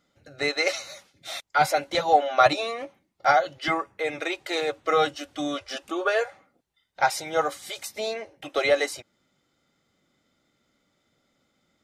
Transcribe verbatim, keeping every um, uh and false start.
Dede, a Santiago Marín, a Your Enrique Pro YouTube YouTuber, a señor Fixting Tutoriales